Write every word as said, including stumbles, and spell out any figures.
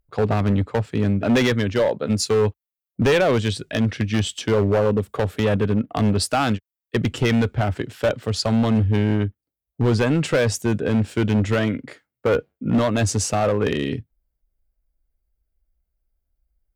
called Avenue Coffee, and, and they gave me a job. And so there I was just introduced to a world of coffee I didn't understand. It became the perfect fit for someone who was interested in food and drink, but not necessarily